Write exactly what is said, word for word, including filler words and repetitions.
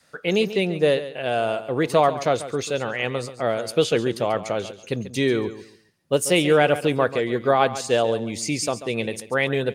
for anything that uh, a retail arbitrage person or Amazon, or especially retail arbitrage, can do. Let's say you're at a flea market or your garage sale and you see something and it's brand new in the